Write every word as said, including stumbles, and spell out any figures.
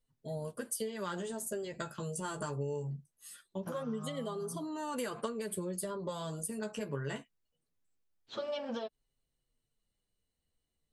어, 그치. 와주셨으니까 감사하다고. 어, 그럼 유진이 너는 아, 선물이 어떤 게 좋을지 한번 생각해 볼래? 손님들